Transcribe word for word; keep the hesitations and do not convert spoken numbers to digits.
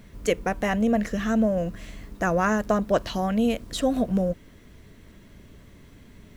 เจ็บแป๊บๆนี่มันคือห้าโมงแต่ว่าตอนปวดท้องนี่ช่วงหกโมง